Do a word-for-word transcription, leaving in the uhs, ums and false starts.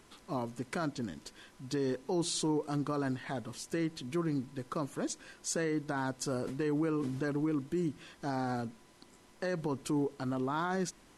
of the continent. The also Angolan head of state during the conference said that uh, they will there will be uh, able to analyze